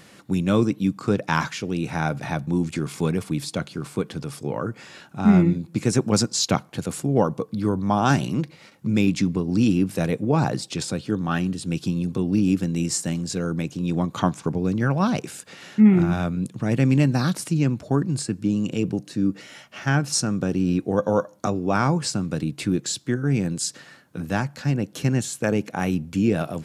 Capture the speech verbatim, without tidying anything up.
We know that you could actually have, have moved your foot if we've stuck your foot to the floor um, mm. because it wasn't stuck to the floor. But your mind made you believe that it was, just like your mind is making you believe in these things that are making you uncomfortable in your life, mm. um, right? I mean, and that's the importance of being able to have somebody or, or allow somebody to experience that kind of kinesthetic idea of